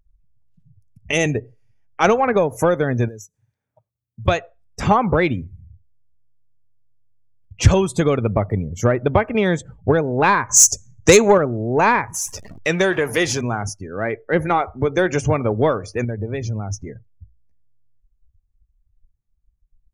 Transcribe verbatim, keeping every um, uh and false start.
And I don't want to go further into this, but Tom Brady chose to go to the Buccaneers, right? The Buccaneers were last. They were last in their division last year, right? Or if not, but they're just one of the worst in their division last year.